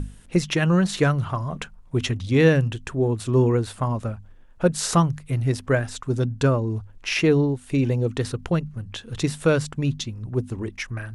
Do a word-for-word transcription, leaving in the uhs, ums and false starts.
His generous young heart, which had yearned towards Laura's father, had sunk in his breast with a dull, chill feeling of disappointment at his first meeting with the rich man.